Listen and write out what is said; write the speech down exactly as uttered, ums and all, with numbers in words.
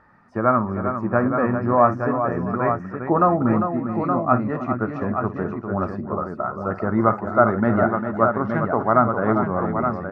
Si avranno università in Belgio a settembre con aumenti fino al dieci per cento per una singola stanza, che arriva a costare in media quattrocentoquaranta euro all'anno.